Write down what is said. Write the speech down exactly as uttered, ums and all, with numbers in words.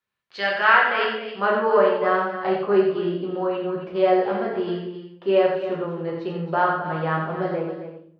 ꯖꯒꯥ ꯂꯩ, ꯃꯔꯨꯑꯣꯏꯅ ꯑꯩꯈꯣꯏꯒꯤ ꯏꯃꯣꯏꯅꯨꯊꯦꯜ ꯑꯃꯗꯤ ꯀꯦꯚ ꯁꯨꯔꯨꯡꯅꯆꯤꯡꯕ ꯃꯌꯥꯝ ꯑꯃ ꯂꯩ꯫